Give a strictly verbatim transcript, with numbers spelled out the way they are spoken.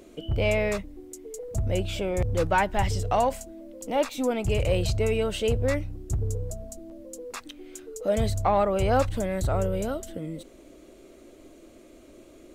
right there. Make sure the bypass is off. Next, you want to get a stereo shaper. Turn this all the way up, turn this all the way up, turn this